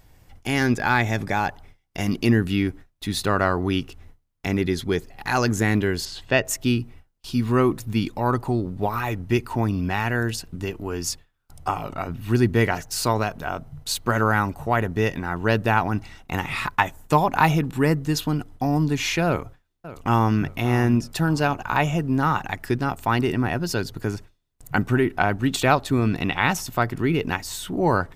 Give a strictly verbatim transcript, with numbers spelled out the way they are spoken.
And I have got an interview to start our week, and it is with Alexander Svetski. He wrote the article Why Bitcoin Matters that was uh, uh, really big. I saw that uh, spread around quite a bit, and I read that one, and I, I thought I had read this one on the show. Um, and turns out I had not. I could not find it in my episodes because I'm pretty. I reached out to him and asked if I could read it, and I swore